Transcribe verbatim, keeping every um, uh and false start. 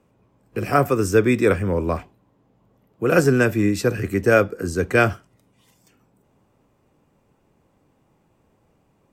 للحافظ الزبيدي رحمه الله. ولا زلنا في شرح كتاب الزكاة،